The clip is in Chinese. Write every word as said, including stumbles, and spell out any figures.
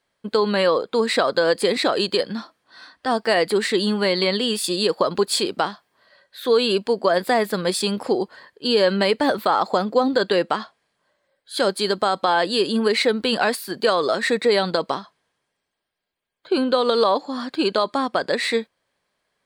都没有多少的减少一点呢，大概就是因为连利息也还不起吧，所以不管再怎么辛苦也没办法还光的，对吧？小鸡的爸爸也因为生病而死掉了，是这样的吧？听到了老华提到爸爸的事，